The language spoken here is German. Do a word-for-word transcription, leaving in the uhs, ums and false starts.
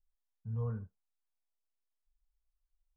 Null.